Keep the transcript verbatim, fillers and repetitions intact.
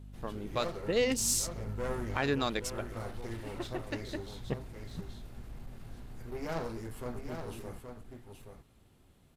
for me. But this, I did not expect. In some cases, some cases, in reality, in front of people's front.